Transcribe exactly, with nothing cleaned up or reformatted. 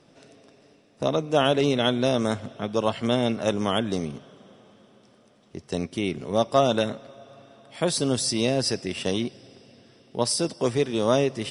فرد عليه العلامة عبد الرحمن المعلمي التنكيل وقال: حسن السياسة شيء، والصدق في الرواية